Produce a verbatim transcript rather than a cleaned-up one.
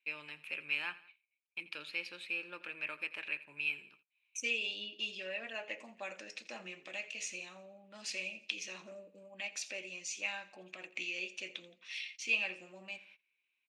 de una enfermedad. Entonces eso sí es lo primero que te recomiendo. Sí, y, y yo de verdad te comparto esto también para que sea un, no sé, quizás un- una experiencia compartida y que tú, si en algún momento